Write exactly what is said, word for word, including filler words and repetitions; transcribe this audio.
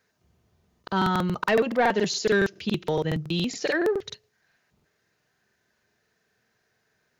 Um, I would rather serve people than be served.